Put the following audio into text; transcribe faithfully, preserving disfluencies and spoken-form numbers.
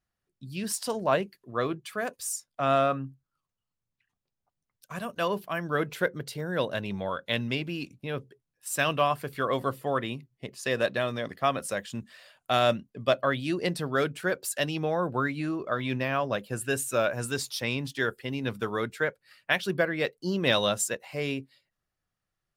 used to like road trips. Um, I don't know if I'm road trip material anymore. And maybe, you know, sound off if you're over forty. Hate to say that down there in the comment section. Um, but are you into road trips anymore? Were you, are you now? Like, has this, uh, has this changed your opinion of the road trip? Actually, better yet, email us at hey